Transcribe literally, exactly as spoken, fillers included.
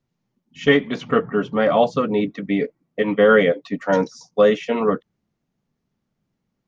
Shape descriptors may also need to be invariant to translation rotation.